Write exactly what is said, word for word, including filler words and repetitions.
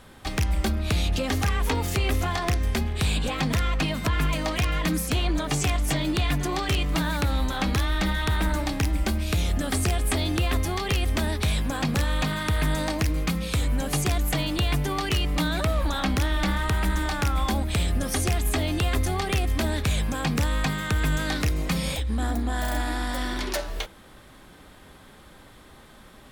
Кефафу фифа, я напеваю рядом с ним, но в сердце нету ритма, мама. Но в сердце нету ритма, мама. Но в сердце нету ритма, мама. Но в сердце нету ритма, мама, мама.